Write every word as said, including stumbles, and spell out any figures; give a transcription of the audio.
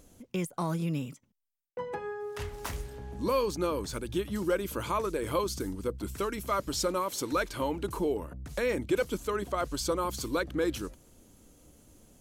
is all you need. Lowe's knows how to get you ready for holiday hosting with up to thirty-five percent off select home decor. And get up to thirty-five percent off select major